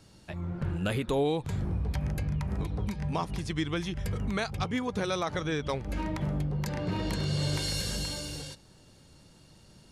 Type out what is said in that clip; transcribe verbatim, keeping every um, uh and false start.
नहीं तो माफ कीजिए बीरबल जी, मैं अभी वो थैला लाकर दे देता हूँ।